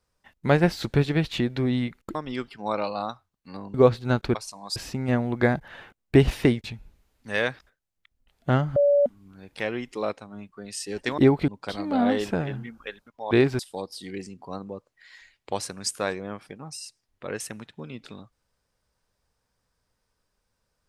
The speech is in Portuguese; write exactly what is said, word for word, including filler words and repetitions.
Mas é super divertido e Um amigo que mora lá, não gosto de natureza, passam assim. assim, é um lugar perfeito. É, Aham. eu quero ir lá também conhecer. Eu tenho um Eu amigo que, no que Canadá, ele, ele massa. me, ele me mostra Beleza. as fotos de vez em quando, bota, posta no Instagram. Eu falei, nossa, parece ser muito bonito lá.